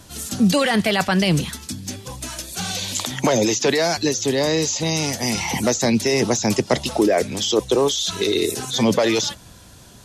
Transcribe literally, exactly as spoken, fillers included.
durante la pandemia? Bueno, la historia, la historia es eh, eh, bastante, bastante particular. Nosotros eh, somos varios